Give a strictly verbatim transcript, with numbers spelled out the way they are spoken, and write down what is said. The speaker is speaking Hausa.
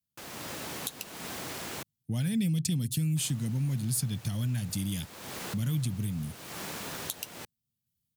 Wane ne mataimakin shugaban Majalisar Dattawan Najeriya? Barau Jibrin ne.